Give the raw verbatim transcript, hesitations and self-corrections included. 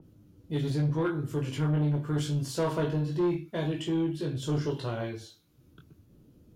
It is important for determining a person's self-identity, attitudes, and social ties.